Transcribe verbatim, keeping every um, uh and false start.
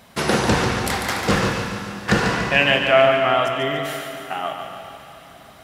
Internet darling Miles Beef.